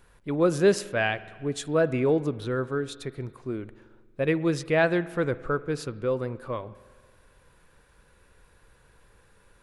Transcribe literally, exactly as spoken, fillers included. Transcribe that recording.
It was this fact which led the old observers to conclude that it was gathered for the purpose of building Co.